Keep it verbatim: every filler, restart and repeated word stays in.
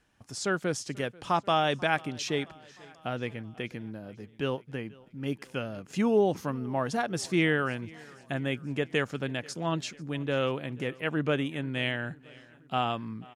off the surface to get Popeye back in shape. Uh, they can they can uh, they build they make the fuel from the Mars atmosphere, and and they can get there for the next launch window and get everybody in there. Um,